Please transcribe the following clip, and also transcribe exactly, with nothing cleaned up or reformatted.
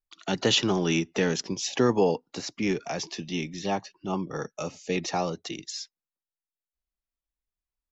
Additionally, there is considerable dispute as to the exact number of fatalities.